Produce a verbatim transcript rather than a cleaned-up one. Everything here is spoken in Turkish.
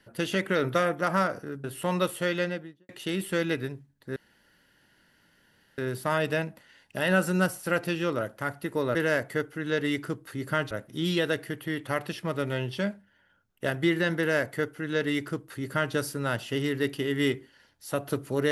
Teşekkür ederim. Daha, daha e, sonda söylenebilecek şeyi söyledin. E, sahiden ya en azından strateji olarak, taktik olarak bir köprüleri yıkıp yıkacak, iyi ya da kötüyü tartışmadan önce yani birdenbire köprüleri yıkıp yıkarcasına şehirdeki evi satıp oraya